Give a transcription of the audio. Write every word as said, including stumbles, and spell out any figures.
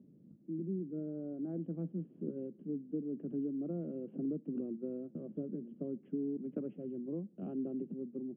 እንግዲህ በናይል ተፋሰስ ትብብር ከተጀመረ ሰንበት ብሏል። በአስራ ዘጠኝ ስልሳዎቹ መጨረሻ ጀምሮ አንድ አንድ የተበበሩ